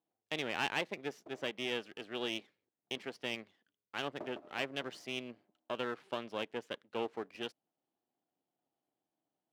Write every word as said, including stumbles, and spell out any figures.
anyway, I, I think this this idea is is really interesting. I don't think that I've never seen other funds like this that go for just